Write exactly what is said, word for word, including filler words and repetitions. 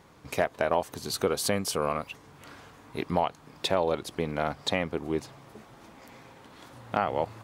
cap that off because it's got a sensor on it. It might tell that it's been uh, tampered with. Ah well,